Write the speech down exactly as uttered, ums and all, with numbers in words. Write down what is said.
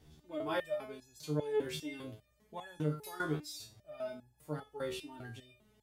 what my job is, is to really understand what are the requirements um, for operational energy.